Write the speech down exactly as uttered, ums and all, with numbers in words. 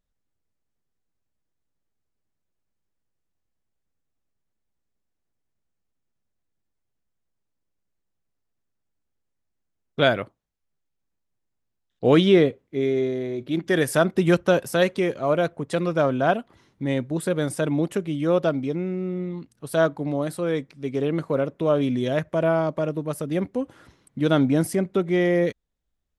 Claro. Oye, eh, qué interesante. Yo, esta- sabes que ahora escuchándote hablar, me puse a pensar mucho que yo también, o sea, como eso de, de querer mejorar tus habilidades para, para tu pasatiempo, yo también siento que